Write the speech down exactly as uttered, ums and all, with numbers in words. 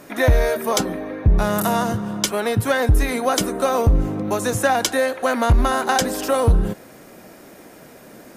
Day for me, uh-uh, twenty twenty, what's the goal? Was it sad day when my mind had a stroke?